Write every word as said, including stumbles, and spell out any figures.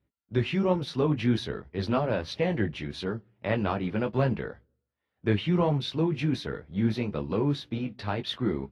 The Hurom Slow Juicer is not a standard juicer and not even a blender. The Hurom Slow Juicer, using the low-speed type screw,